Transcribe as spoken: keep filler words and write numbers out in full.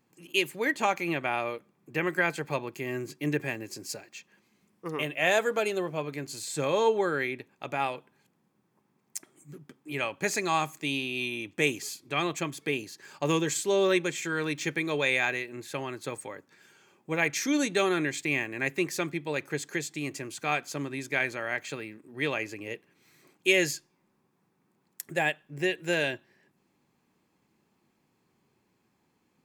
if we're talking about Democrats, Republicans, independents, and such, mm-hmm. and everybody in the Republicans is so worried about, you know, pissing off the base, Donald Trump's base, although they're slowly but surely chipping away at it and so on and so forth. What I truly don't understand, and I think some people like Chris Christie and Tim Scott, some of these guys are actually realizing it, is that the the